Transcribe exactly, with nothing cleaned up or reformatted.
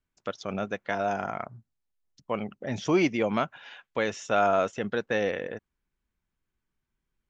personas de cada, con, en su idioma, pues ah, siempre te,